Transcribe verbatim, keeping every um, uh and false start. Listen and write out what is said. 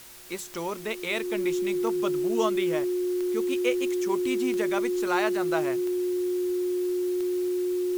ਇਸ ਸਟੋਰ ਦੇ air conditioning ਤੋਂ ਬਦਬੂ ਆਉਂਦੀ ਹੈ ਕਿਉਂਕਿ ਇਹ ਇੱਕ ਛੋਟੀ ਜਿਹੀ ਜਗ੍ਹਾ ਵਿੱਚ ਚਲਾਇਆ ਜਾਂਦਾ ਹੈ।